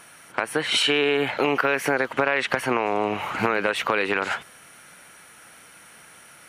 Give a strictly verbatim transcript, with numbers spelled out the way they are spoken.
acasă și încă sunt recuperare și ca să nu, nu le dau și colegilor.